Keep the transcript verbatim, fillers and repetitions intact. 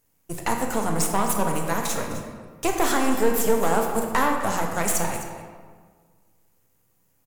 With ethical and responsible manufacturing, get the high-end goods you'll love without the high price tag.